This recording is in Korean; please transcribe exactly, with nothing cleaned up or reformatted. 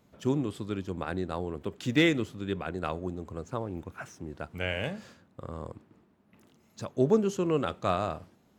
좋은 노수들이 좀 많이 나오는 또 기대의 노수들이 많이 나오고 있는 그런 상황인 것 같습니다. 네. 어, 자 오 번 주수는 아까